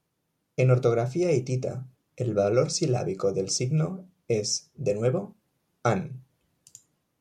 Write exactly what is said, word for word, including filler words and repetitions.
En ortografía hitita, el valor silábico del signo es, de nuevo, "an".